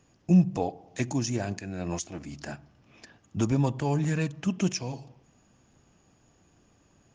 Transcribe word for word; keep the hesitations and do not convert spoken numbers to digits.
Un po' è così anche nella nostra vita. Dobbiamo togliere tutto ciò